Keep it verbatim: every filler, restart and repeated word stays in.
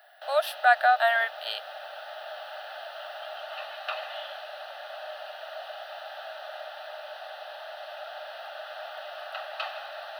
Push back up and repeat.